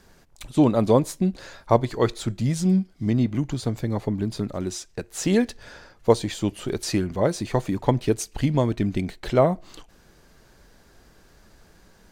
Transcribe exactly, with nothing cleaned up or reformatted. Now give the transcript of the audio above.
So, und ansonsten habe ich euch zu diesem Mini-Bluetooth-Empfänger vom Blinzeln alles erzählt, was ich so zu erzählen weiß. Ich hoffe, ihr kommt jetzt prima mit dem Ding klar.